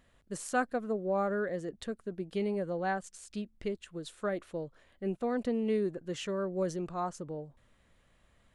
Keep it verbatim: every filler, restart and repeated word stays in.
The suck of the water as it took the beginning of the last steep pitch was frightful, and Thornton knew that the shore was impossible.